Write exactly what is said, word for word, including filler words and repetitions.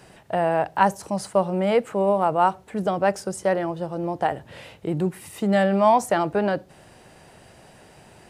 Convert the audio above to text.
euh, à se transformer pour avoir plus d'impact social et environnemental. Et donc finalement, c'est un peu notre